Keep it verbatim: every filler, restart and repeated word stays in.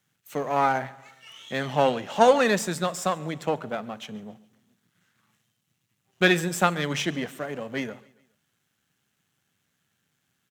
for I am holy. Holiness is not something we talk about much anymore. But isn't something that we should be afraid of either.